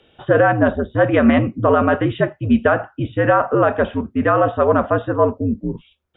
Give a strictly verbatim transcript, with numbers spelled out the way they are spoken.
serà necessàriament de la mateixa activitat i serà la que sortirà a la segona fase del concurs.